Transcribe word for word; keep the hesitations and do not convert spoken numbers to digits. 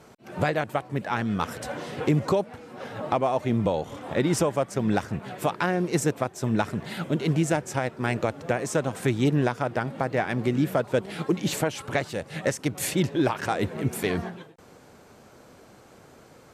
Weil das was mit einem macht. Im Kopf, aber auch im Bauch. Es ist auch was zum Lachen. Vor allem ist es was zum Lachen. Und in dieser Zeit, mein Gott, da ist er doch für jeden Lacher dankbar, der einem geliefert wird. Und ich verspreche, es gibt viele Lacher in dem Film.